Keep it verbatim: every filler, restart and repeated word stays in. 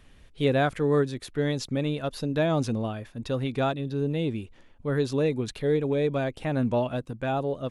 He had afterwards experienced many ups and downs in life until he got into the Navy, where his leg was carried away by a cannonball at the Battle of